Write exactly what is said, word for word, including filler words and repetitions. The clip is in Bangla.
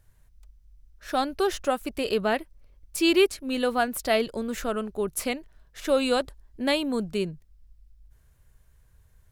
সন্তোষ ট্রফিতে এবার চিরিচ মিলোভান স্টাইল অনুসরণ করছেন সৈয়দ নঈমুদ্দিন